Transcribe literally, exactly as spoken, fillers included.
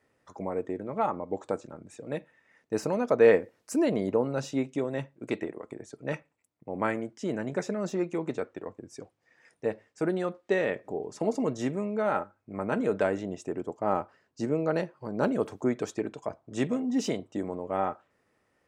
囲まれているのが、まあ、僕たちなんですよね。でその中で常にいろんな刺激をね受けているわけですよね。もう毎日何かしらの刺激を受けちゃってるわけですよ。でそれによってこうそもそも自分が、まあ、何を大事にしているとか、自分がね何を得意としているとか、自分自身っていうものが